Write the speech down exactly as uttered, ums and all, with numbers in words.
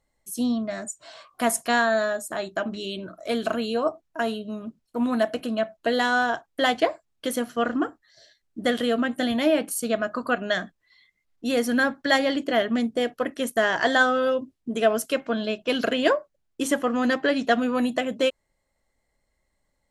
piscinas, cascadas, hay también el río, hay mm, como una pequeña pla- playa que se forma del río Magdalena y se llama Cocorná. Y es una playa literalmente porque está al lado, digamos que ponle que el río y se forma una playita muy bonita